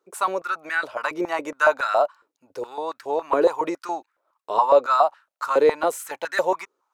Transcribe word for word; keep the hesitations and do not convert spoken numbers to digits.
ಸಮುದ್ರದ್ ಮ್ಯಾಲ್ ಹಡಗಿನ್ಯಾಗಿದ್ದಾಗ ಧೋ ಧೋ ಮಳೆ ಹೊಡಿತು. ಅವಾಗ ಖರೆನ ಸೆಟದೇ ಹೋಗಿತ್ತು.